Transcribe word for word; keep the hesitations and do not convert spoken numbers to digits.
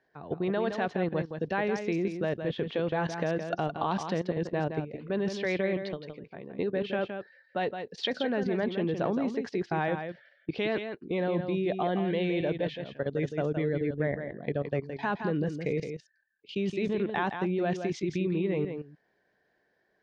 Uh, we know what's happening with the diocese, that Bishop Joe Vasquez of Austin is now the administrator until they can find a new bishop. But Strickland, as you mentioned, is only sixty-five. You can't, you know, be unmade a bishop, or at least that would be really rare. I don't think it happened in this case. He's even at the U S C C B meeting